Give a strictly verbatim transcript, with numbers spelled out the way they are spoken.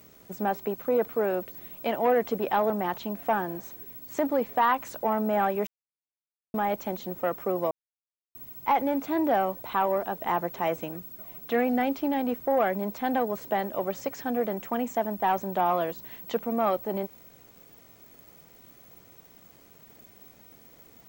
must be pre-approved in order to be eligible for matching funds. Simply fax or mail your to my attention for approval. At Nintendo, power of advertising. During nineteen ninety-four, Nintendo will spend over six hundred twenty-seven thousand dollars to promote the Nintendo